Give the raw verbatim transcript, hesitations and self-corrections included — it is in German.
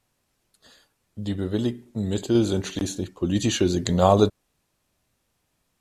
Die bewilligten Mittel sind schließlich politische Signale.